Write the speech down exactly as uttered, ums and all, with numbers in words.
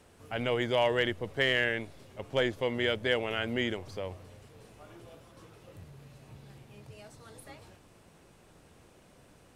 I know he's already preparing a place for me up there when I meet him, so.